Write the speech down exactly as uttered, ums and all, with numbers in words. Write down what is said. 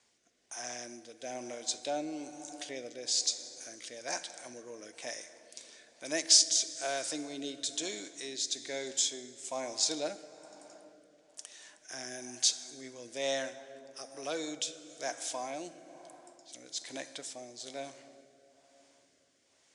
And the downloads are done. Clear the list and clear that, and we're all okay. The next uh, thing we need to do is to go to FileZilla, and we will there upload that file. So let's connect to FileZilla.